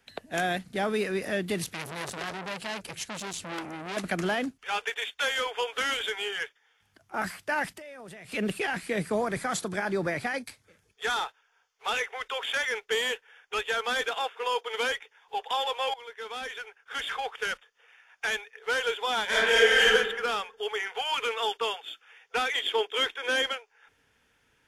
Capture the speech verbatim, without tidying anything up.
Uh, ja, wie, wie, uh, dit is Peter van Eerste Radio Kijk. Excuses, wie, wie, wie heb ik aan de lijn? Ja, dit is Theo van Deurzen hier. Ach, dag Theo zeg. Een graag gehoorde gast op Radio Bergijk. Ja, maar ik moet toch zeggen, Peer, dat jij mij de afgelopen week op alle mogelijke wijzen geschokt hebt. En weliswaar heb je je best gedaan om in woorden althans daar iets van terug te nemen.